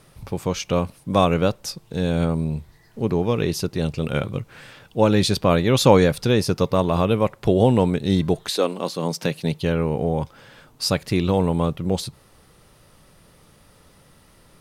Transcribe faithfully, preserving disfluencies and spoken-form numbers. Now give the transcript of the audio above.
på första varvet. Um, och då var racet egentligen över. Och Aleix Espargaro sa ju efter racet att alla hade varit på honom i boxen, alltså hans tekniker, och, och sagt till honom att du måste